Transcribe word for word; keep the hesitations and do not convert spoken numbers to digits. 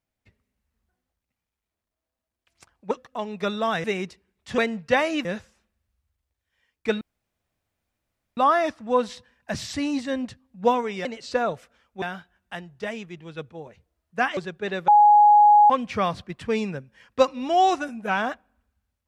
Look on Goliath. When David, Goliath was a seasoned warrior in itself, and David was a boy. That was a bit of a contrast between them. But more than that,